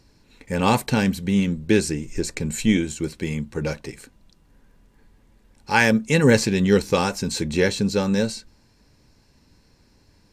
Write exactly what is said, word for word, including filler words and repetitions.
And oftentimes being busy is confused with being productive. I am interested in your thoughts and suggestions on this.